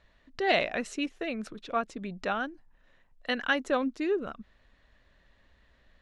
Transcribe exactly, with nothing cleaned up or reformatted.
Day, I see things which ought to be done, and I don't do them.